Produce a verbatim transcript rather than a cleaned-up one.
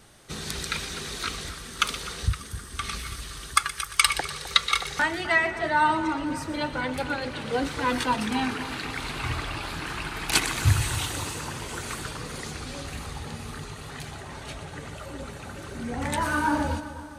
हाँ जी गाइस, चलो हम बिस्मिल्लाह कुरान का पढ़ना स्टार्ट करते हैं।